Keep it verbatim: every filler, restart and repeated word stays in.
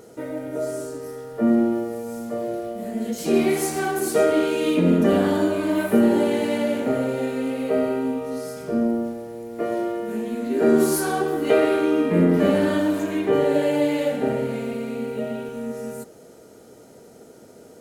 And the tears come streaming down your face when you lose something you can't replace.